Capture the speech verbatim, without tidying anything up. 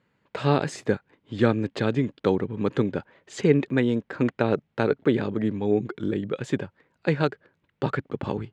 ꯊꯥ ꯑꯁꯤꯗ ꯌꯥꯝꯅ ꯆꯥꯗꯤꯡ ꯇꯧꯔꯕ ꯃꯇꯨꯡꯗ ꯁꯦꯟ ꯃꯌꯦꯡ ꯈꯪꯇꯥ ꯇꯥꯔꯛꯄ ꯌꯥꯕꯒꯤ ꯃꯋꯣꯡ ꯂꯩꯕ ꯑꯁꯤꯗ ꯑꯩꯍꯥꯛ ꯄꯥꯈꯠꯄ ꯐꯥꯎꯏ ꯫